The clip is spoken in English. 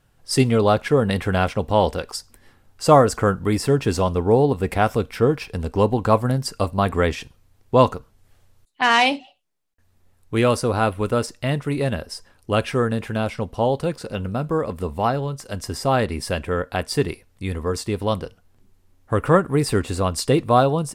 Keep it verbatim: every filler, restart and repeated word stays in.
Senior Lecturer in International Politics. Sarah's current research is on the role of the Catholic Church in the global governance of migration. Welcome. Hi. We also have with us Andri Innes, Lecturer in International Politics and a member of the Violence and Society Center at City, University of London. Her current research is on state violence